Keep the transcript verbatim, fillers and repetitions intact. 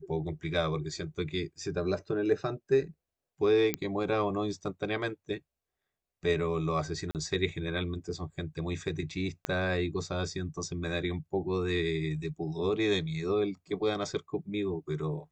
un poco complicada porque siento que si te aplasta un elefante, puede que muera o no instantáneamente, pero los asesinos en serie generalmente son gente muy fetichista y cosas así, entonces me daría un poco de, de pudor y de miedo el que puedan hacer conmigo, pero